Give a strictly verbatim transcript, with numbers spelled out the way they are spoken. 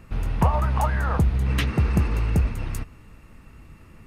Loud and clear.